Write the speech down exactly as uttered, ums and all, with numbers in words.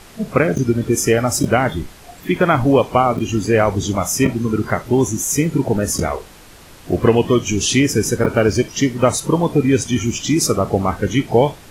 O prédio do M T C E na cidade fica na rua Padre José Alves de Macedo, número quatorze, Centro Comercial. O promotor de justiça e secretário executivo das promotorias de justiça da comarca de Icó